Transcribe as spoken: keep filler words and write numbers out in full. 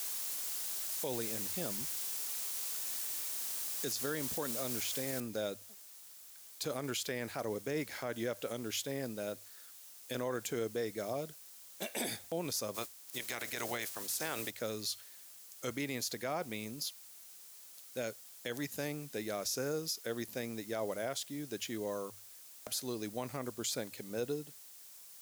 fully in Him, it's very important to understand that to understand how to obey God, you have to understand that in order to obey God, the fullness of it, you've got to get away from sin, because obedience to God means that everything that Yah says, everything that Yah would ask you, that you are absolutely one hundred percent committed